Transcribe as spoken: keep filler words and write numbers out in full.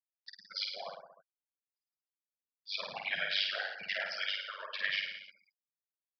this one. So we can extract the translation to rotation.